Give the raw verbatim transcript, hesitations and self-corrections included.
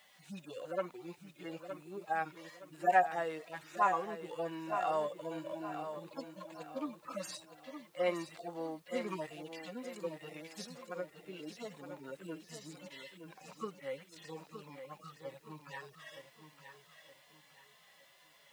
video that I'm going to be doing for you, um, that I, I found on, uh, on, on, on TikTok, and I will play my reactions, and the reactions is going to be related to the reactions, and I will play, so I'm putting my